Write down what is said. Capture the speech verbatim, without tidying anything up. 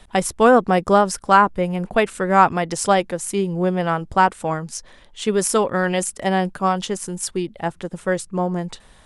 I spoiled my gloves clapping and quite forgot my dislike of seeing women on platforms. She was so earnest and unconscious and sweet after the first moment.